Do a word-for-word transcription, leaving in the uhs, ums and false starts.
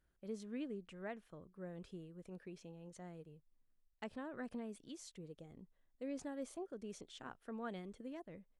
"It is really dreadful," groaned he, with increasing anxiety. "I cannot recognize East Street again. There is not a single decent shop from one end to the other.